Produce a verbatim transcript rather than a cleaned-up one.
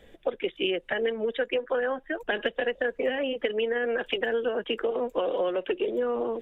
porque si están en mucho tiempo de ocio, va a empezar esa ansiedad y terminan al final los chicos o, o los pequeños